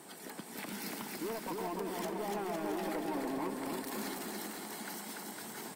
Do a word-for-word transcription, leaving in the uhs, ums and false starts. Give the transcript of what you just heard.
ஈரப்பக்கம் வந்து சரியான ஈரப்பக்கம் இருக்கணும்.